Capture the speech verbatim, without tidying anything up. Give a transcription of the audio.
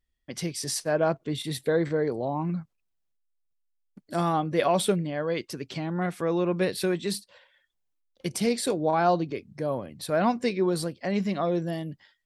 It takes a setup. It's just very, very long. Um, they also narrate to the camera for a little bit. So it just, it takes a while to get going. So I don't think it was like anything other than